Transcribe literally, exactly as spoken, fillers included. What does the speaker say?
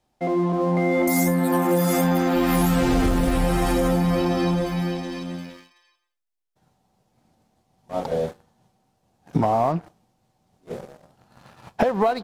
My bad. Come on. Yeah. Hey everybody,